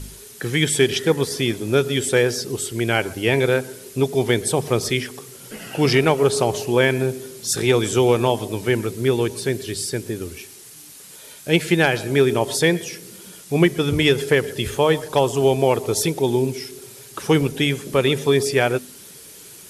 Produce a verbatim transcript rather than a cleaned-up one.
que viu ser estabelecido na Diocese o Seminário de Angra, no Convento de São Francisco, cuja inauguração solene se realizou a nove de novembro de mil oitocentos e sessenta e dois. Em finais de mil e novecentos, uma epidemia de febre tifoide causou a morte a cinco alunos, que foi motivo para influenciar